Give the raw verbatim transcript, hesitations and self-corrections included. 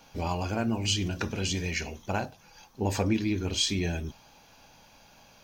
A la gran alzina que presideix el prat, la família Garcia en